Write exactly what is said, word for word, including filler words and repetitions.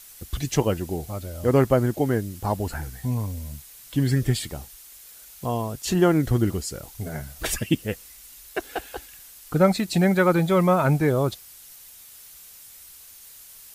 부딪혀가지고 맞아요. 여덟 반을 꼬맨 바보 사연에 음. 김승태 씨가 어, 칠 년을 더 늙었어요. 네. 그 사이에 그 당시 진행자가 된 지 얼마 안 돼요.